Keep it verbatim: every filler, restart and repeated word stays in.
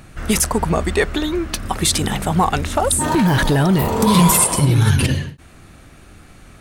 Jetzt guck mal, wie der blinkt. Ob ich den einfach mal anfasse? Macht Laune. Jetzt in dem Handel.